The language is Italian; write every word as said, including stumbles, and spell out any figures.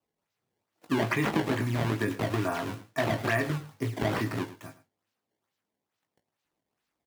La cresta terminale del tabularo era breve e quasi dritta.